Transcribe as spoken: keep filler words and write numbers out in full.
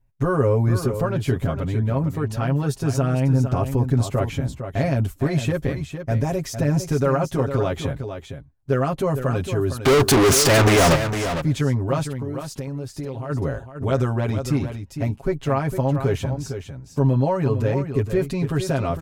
Burrow is a furniture company known for timeless design and thoughtful construction, and free shipping, and that extends to their outdoor collection. Their outdoor furniture is built to withstand the elements, featuring rust-proof stainless steel hardware, weather-ready teak, and quick-dry foam cushions. For Memorial Day, get fifteen percent off